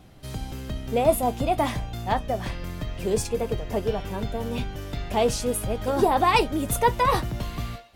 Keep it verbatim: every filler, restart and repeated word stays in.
レーザー切れた。あったわ。旧式だけど鍵は簡単ね。回収成功。やばい、見つかった。